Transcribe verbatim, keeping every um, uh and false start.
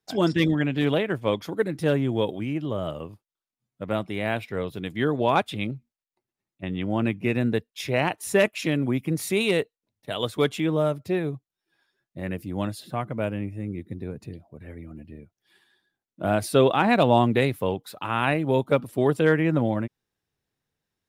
That's one thing we're going to do later, folks. We're going to tell you what we love about the Astros. And if you're watching and you want to get in the chat section, we can see it. Tell us what you love, too. And if you want us to talk about anything, you can do it, too. Whatever you want to do. Uh, so I had a long day, folks. I woke up at four thirty in the morning.